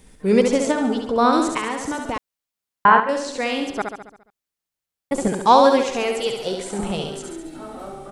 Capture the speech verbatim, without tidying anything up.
rheumatism, weak lungs, asthma, back strains, and all other transient aches and pains.